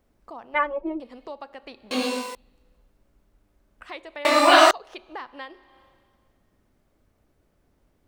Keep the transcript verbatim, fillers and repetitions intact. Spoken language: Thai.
ก่อนหน้านี้พี่ยังเห็นทั้งตัวปกติดีใครจะไปรู้ว่าเขาคิดแบบนั้น